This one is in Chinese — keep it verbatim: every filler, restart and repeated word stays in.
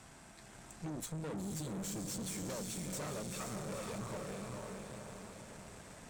陆冲的途径是提取药品加兰他姆的良好人。